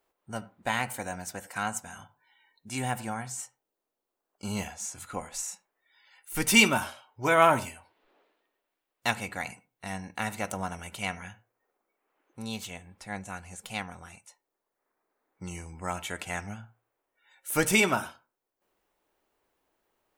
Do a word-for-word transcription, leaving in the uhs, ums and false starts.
The bag for them is with Cosmo. Do you have yours? Yes, of course. Fatima, where are you? Okay, great. And I've got the one on my camera. Nijun turns on his camera light. You brought your camera? Fatima!